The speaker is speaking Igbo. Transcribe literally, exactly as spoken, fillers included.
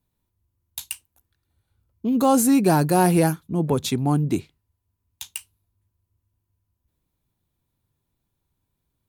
Ngozi ga-aga ahịa n'ụbọchị Mọnde.